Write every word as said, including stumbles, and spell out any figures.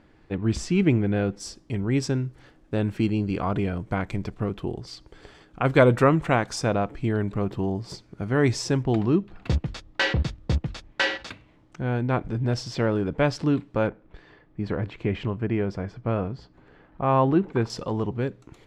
receiving the notes in Reason, then feeding the audio back into Pro Tools. I've got a drum track set up here in Pro Tools, a very simple loop. Uh, not necessarily the best loop, but these are educational videos, I suppose. I'll loop this a little bit